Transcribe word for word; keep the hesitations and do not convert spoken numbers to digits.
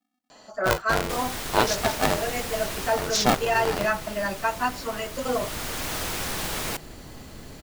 trabajando en los alrededores del Hospital Provincial Miguel Ángel del Alcázar, sobre todo